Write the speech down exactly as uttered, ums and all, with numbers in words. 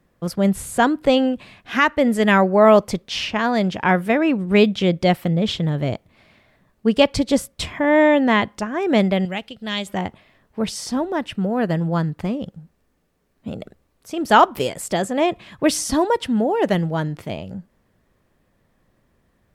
When something happens in our world to challenge our very rigid definition of it, we get to just turn that diamond and recognize that we're so much more than one thing. I mean, it seems obvious, doesn't it? We're so much more than one thing.